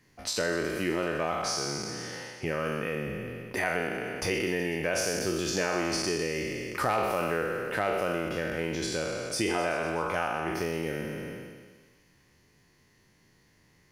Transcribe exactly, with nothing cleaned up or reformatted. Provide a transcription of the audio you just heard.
started with a few hundred bucks, and you know, and, and haven't taken any investment until just now. We just did a crowdfunder, crowdfunding campaign just to see how that would work out and everything. And